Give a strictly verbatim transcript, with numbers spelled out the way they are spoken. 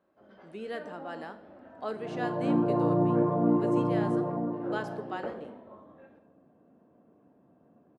vera دھاوالا اور وشال دیو کے دور میں وزیر اعظم واستوپالا نے